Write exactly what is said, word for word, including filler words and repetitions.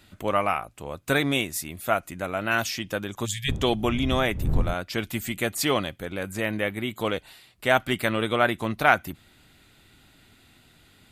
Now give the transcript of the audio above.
Poralato. A tre mesi, infatti, dalla nascita del cosiddetto bollino etico, la certificazione per le aziende agricole che applicano regolari contratti